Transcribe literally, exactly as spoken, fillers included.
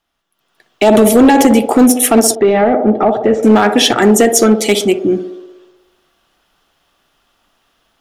Er bewunderte die Kunst von Spare und auch dessen magische Ansätze und Techniken.